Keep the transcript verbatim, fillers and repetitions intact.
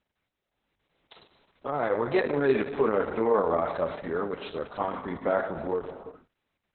All right, we're getting ready to put our door rock up here, which is our concrete backer board